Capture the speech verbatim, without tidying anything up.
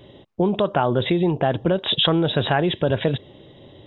Un total de sis intèrprets són necessaris per a fer